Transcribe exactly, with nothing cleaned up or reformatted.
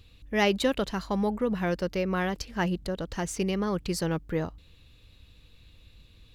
ৰাজ্য তথা সমগ্ৰ ভাৰততে মাৰাঠী সাহিত্য তথা চিনেমা অতি জনপ্ৰিয়।